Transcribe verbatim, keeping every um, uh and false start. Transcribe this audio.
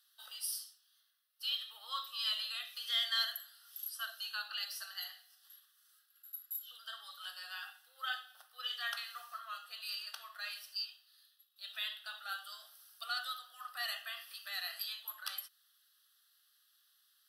चीज बहुत ही elegant designer सर्दी का कलेक्शन है, सुंदर बहुत लगेगा। पूरा पूरे जाटिन रोपण के लिए ये कोटराइज की ये पैंट का प्लाजो, प्लाजो तो कौन पैर है, पैंट ही पैर है। ये कोटराइज